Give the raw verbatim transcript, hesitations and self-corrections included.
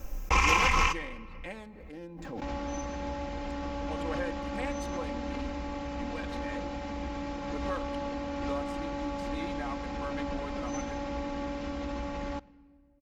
Rebecca James, and in total. Also ahead, canceling the U S A. The first, the C D C now confirming more than one hundred